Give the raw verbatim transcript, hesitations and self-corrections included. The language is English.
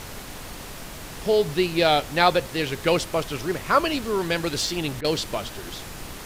pulled the, uh, now that there's a Ghostbusters remake, how many of you remember the scene in Ghostbusters